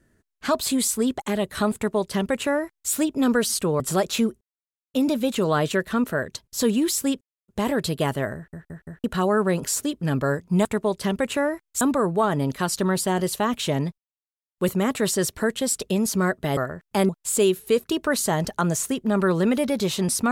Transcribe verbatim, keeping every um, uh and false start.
Helps you sleep at a comfortable temperature? Sleep Number stores let you individualize your comfort so you sleep better together. Power ranks Sleep Number comfortable temperature number one in customer satisfaction with mattresses purchased in Smart Bed, and save fifty percent on the Sleep Number limited edition Smart